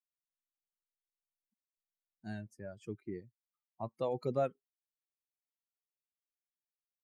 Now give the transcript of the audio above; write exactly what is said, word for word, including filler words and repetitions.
Evet ya, çok iyi. Hatta o kadar